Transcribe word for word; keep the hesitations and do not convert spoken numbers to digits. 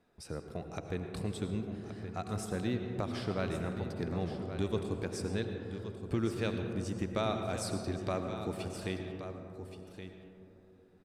Ça prend à peine trente secondes à installer par cheval et n'importe quel membre de votre personnel peut le faire. Donc n'hésitez pas à sauter le pas, vous profiterez.